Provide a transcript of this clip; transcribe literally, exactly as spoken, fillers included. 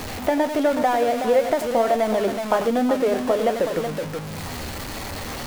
പട്ടണത്തിലുണ്ടായ ഇരട്ട സ്ഫോടനങ്ങളിൽ പതിനൊന്ന് പേർ കൊല്ലപ്പെട്ടു.